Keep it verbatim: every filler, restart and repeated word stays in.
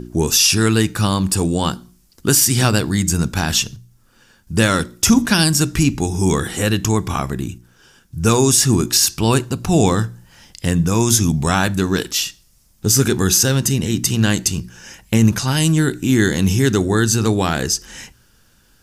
will surely come to want. Let's see how that reads in the Passion. There are two kinds of people who are headed toward poverty: those who exploit the poor and those who bribe the rich. Let's look at verse seventeen, eighteen, nineteen. Incline your ear and hear the words of the wise.